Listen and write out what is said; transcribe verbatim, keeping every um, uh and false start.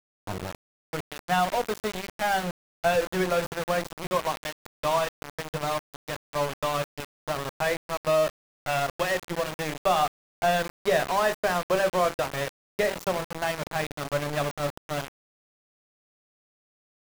Now, obviously, you can uh, do it loads of different ways. We've got like mental guides and things like that. You get involved guides, you can have a page number, uh, whatever you want to do. But um, yeah, I found whenever I've done it, getting someone to name a page number and then the other person